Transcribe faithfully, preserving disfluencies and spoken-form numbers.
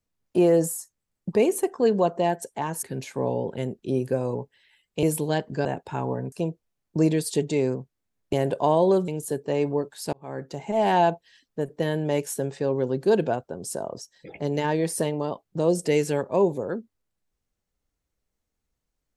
is basically what that's as control and ego is let go of that power and asking leaders to do. And all of the things that they work so hard to have that then makes them feel really good about themselves. And now you're saying, well, those days are over.